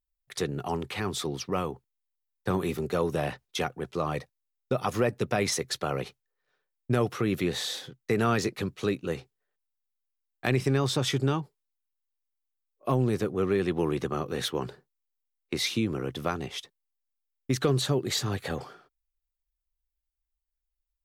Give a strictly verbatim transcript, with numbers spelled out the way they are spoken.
on Council's Row. "Don't even go there," Jack replied. "Look, I've read the basics, Barry. No previous. Denies it completely. Anything else I should know?" "Only that we're really worried about this one." His humour had vanished. "He's gone totally psycho.